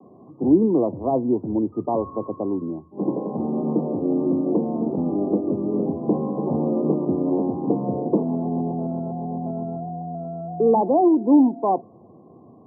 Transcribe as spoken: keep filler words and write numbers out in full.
Destruïm les ràdios municipals de Catalunya. La veu d'un poble.